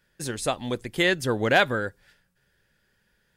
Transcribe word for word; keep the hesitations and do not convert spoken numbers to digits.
or something with the kids or whatever.